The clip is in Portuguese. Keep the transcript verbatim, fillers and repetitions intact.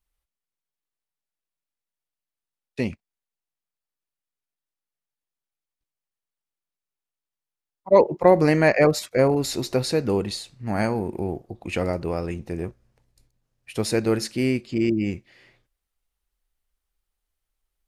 Sim. O o problema é os, é os, os torcedores, não é o, o, o jogador ali, entendeu? Os torcedores que, que